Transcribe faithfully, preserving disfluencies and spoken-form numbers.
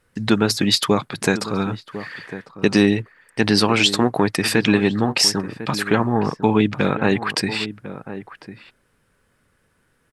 de base de l'histoire, peut-être. euh, Il y a des, il y a des enregistrements qui ont été faits de l'événement qui sont particulièrement euh, horribles à, à écouter.